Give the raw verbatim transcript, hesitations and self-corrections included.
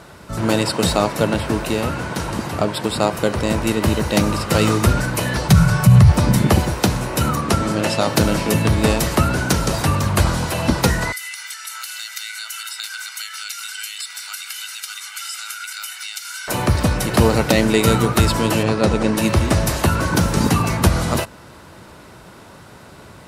मैंने इसको साफ़ करना शुरू किया है। अब इसको साफ़ करते हैं, धीरे धीरे टैंक की सफाई होगी। मैंने साफ़ करना शुरू कर दिया है। ये थोड़ा सा टाइम लेगा क्योंकि इसमें जो है ज़्यादा गंदगी थी।